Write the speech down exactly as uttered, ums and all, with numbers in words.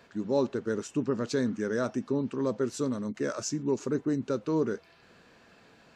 più volte per stupefacenti e reati contro la persona, nonché assiduo frequentatore